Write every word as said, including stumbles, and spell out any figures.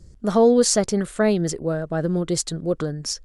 The whole was set in a frame, as it were, by the more distant woodlands.